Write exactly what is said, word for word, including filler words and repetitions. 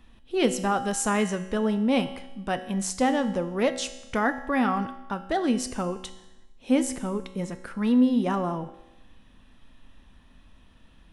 He is about the size of Billy Mink, but instead of the rich dark brown of Billy's coat, his coat is a creamy yellow.